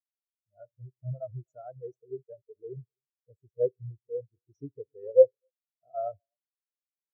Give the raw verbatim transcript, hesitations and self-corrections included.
Ja, damit kann man auch nicht sagen, ja, ist da irgendein Problem, dass die Strecke nicht ordentlich gesichert wäre. Äh,